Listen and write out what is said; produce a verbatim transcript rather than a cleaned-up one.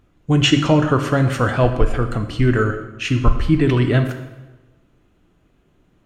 When she called her friend for help with her computer, she repeatedly emphasized